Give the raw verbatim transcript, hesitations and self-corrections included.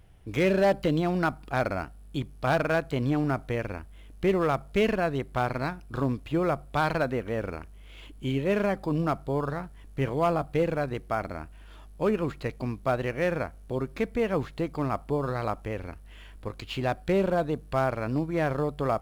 Guerra tenía una parra y Parra tenía una perra, pero la perra de Parra rompió la parra de Guerra, y Guerra con una porra pegó a la perra de Parra. Oiga usted, compadre Guerra, ¿por qué pega usted con la porra a la perra? Porque si la perra de Parra no hubiera roto la